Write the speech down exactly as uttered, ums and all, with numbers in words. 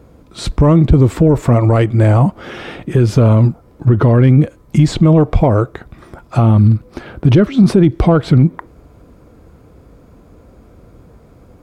sprung to the forefront right now is um, regarding East Miller Park. Um, the Jefferson City Parks and